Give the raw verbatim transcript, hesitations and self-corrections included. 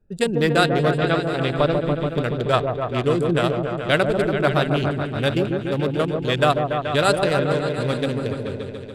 సుజన్నేదా నిమజ్జనం అనే పదం సూచిస్తున్నట్లుగా ఈ రోజున గణపతి విగ్రహాన్ని నది, సముద్రం లేదా జలాశయాల్లో నిమజ్జనం చేస్తారు.